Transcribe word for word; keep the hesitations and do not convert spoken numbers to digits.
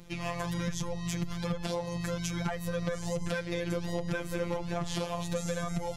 Tous les jours tu me bloques au que tu ailles, c'est le même problème. Et le problème c'est le manque de chance, je te fais l'amour